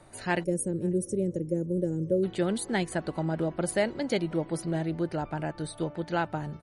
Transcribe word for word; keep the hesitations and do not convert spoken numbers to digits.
Harga saham industri yang tergabung dalam Dow Jones naik satu koma dua persen menjadi dua puluh sembilan ribu delapan ratus dua puluh delapan.